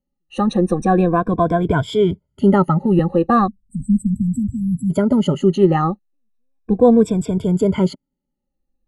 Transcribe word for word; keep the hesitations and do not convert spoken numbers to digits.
双城总教练 Rocco Baldelli 表示，听到防护员回报，将动手术治疗。不过目前前田健太